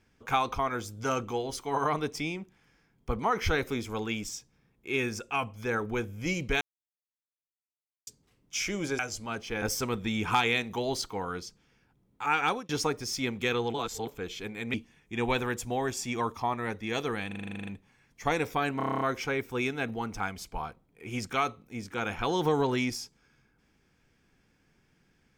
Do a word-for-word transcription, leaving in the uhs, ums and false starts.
Kyle Connor's the goal scorer on the team, but Mark Scheifele's release is up there with the best. Chooses as much as some of the high-end goal scorers. I, I would just like to see him get a little selfish, and, and maybe, you know, whether it's Morrissey or Connor at the other end, and trying to find Mark Scheifele in that one-time spot. He's got he's got a hell of a release.